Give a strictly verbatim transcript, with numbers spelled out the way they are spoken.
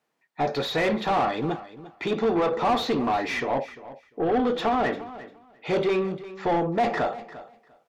At the same time, people were passing my shop all the time, heading for Mecca.